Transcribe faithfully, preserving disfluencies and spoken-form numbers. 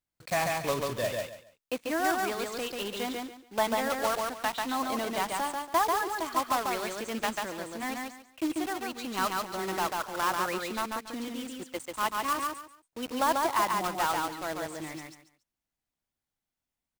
cash flow today. If you're a real estate agent, lender, or professional in Odessa that wants to help our real estate investor listeners, consider reaching out to learn about collaboration opportunities with this podcast. We'd love to add more value to our listeners.